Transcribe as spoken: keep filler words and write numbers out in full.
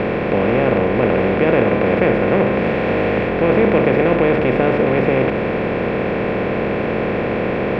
podía, bueno, limpiar el autodefensa, ¿no? Pues sí, porque si no, pues quizás hubiese